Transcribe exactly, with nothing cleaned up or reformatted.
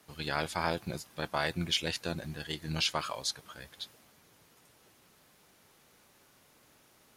Lorealverhalten ist bei beiden Geschlechtern in der Regel nur schwach ausgeprägt.